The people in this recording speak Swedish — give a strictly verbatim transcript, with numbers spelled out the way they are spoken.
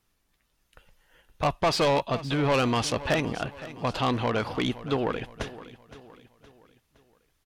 Pappa sa att du har en massa pengar och att han har det skitdåligt.